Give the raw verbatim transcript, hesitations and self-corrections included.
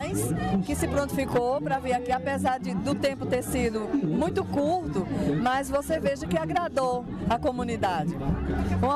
que se prontificou para vir aqui, apesar de, do tempo ter sido muito curto, mas você veja que agradou a comunidade.